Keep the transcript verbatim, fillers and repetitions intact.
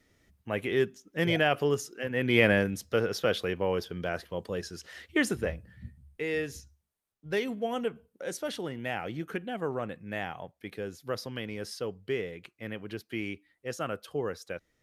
Like it's Indianapolis yeah. and Indiana, and especially have always been basketball places. Here's the thing is they want to, especially now, you could never run it now because WrestleMania is so big and it would just be, it's not a tourist destination.